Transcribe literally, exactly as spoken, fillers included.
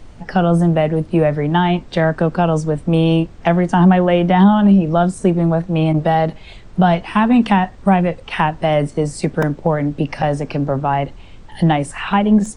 Cuddles in bed with you every night. Jericho cuddles with me every time I lay down. He loves sleeping with me in bed. But having cat private cat beds is super important because it can provide a nice hiding space.